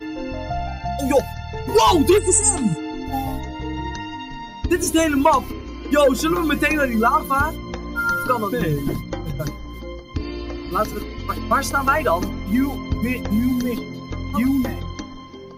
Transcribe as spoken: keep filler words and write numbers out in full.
Oh joh. Wow, dit is hem. Dit is de hele map. Yo, zullen we meteen naar die lava? Of kan dat nee. niet? Laten we... Waar, waar staan wij dan? Nieuw... Nieuw... Nieuw... Nieuw...